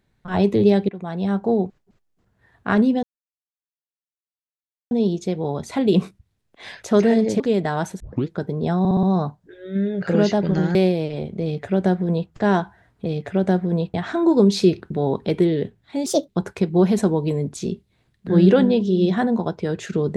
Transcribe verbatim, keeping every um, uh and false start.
아이들 이야기로 많이 하고 아니면은 이제 뭐 살림. 저는 살림. 제국에 나와서 살고 있거든요. 음, 그러다 보니 그러시구나. 네, 네, 그러다 보니까 예, 그러다 보니 그냥 한국 음식 뭐 애들 한식 어떻게 뭐 해서 먹이는지 뭐 이런 얘기 음. 하는 것 같아요, 주로.